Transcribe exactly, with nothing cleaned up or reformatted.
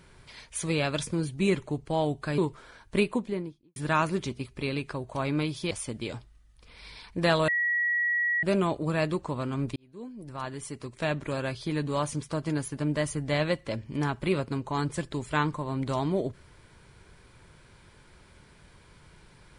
svojevrsnu zbirku pouka prikupljenih iz različitih prilika u kojima ih je sedio. Delo je izvedeno u redukovanom vidu dvadesetog februara hiljadu osamsto sedamdeset devete. na privatnom koncertu u Frankovom domu u